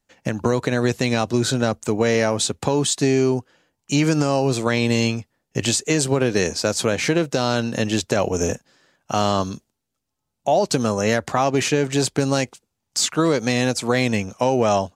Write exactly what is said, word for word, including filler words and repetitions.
and broken everything up, loosened up the way I was supposed to, even though it was raining. It just is what it is. That's what I should have done and just dealt with it. Um, ultimately, I probably should have just been like, screw it, man. It's raining. Oh, well,